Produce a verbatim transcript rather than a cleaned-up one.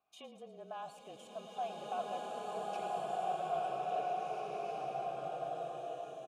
Christians in Damascus complained about their cruel treatment of the Muslim women.